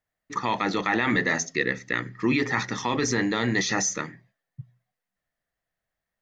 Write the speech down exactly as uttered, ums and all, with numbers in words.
کاغذ و قلم به دست گرفتم. روی تخت خواب زندان نشستم.